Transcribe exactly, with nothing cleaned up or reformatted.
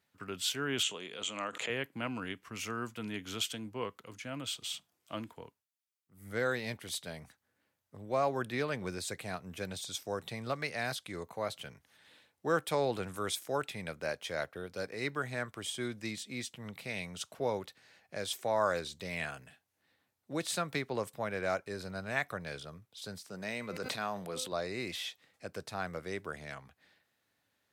interpreted seriously as an archaic memory preserved in the existing book of Genesis, unquote. Very interesting. While we're dealing with this account in Genesis fourteen, let me ask you a question. We're told in verse fourteen of that chapter that Abraham pursued these eastern kings, quote, as far as Dan, which some people have pointed out is an anachronism since the name of the town was Laish at the time of Abraham.